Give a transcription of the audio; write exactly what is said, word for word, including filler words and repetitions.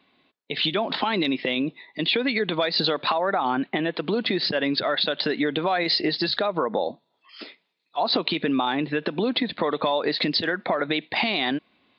If you don't find anything, ensure that your devices are powered on and that the Bluetooth settings are such that your device is discoverable. Also keep in mind that the Bluetooth protocol is considered part of a P A N,